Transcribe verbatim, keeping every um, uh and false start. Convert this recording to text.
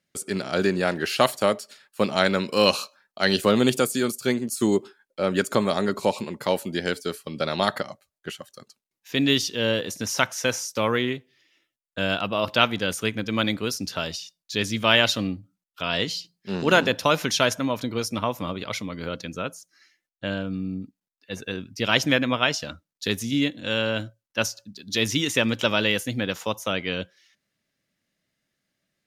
es in all den Jahren geschafft hat, von einem, ugh, eigentlich wollen wir nicht, dass die uns trinken, zu äh, jetzt kommen wir angekrochen und kaufen die Hälfte von deiner Marke ab, geschafft hat. Finde ich, äh, ist eine Success-Story, äh, aber auch da wieder, es regnet immer in den größten Teich. Jay-Z war ja schon reich. Mhm. Oder der Teufel scheißt immer auf den größten Haufen, habe ich auch schon mal gehört, den Satz. Ähm, es, äh, die Reichen werden immer reicher. Jay-Z, äh, das, Jay-Z ist ja mittlerweile jetzt nicht mehr der Vorzeige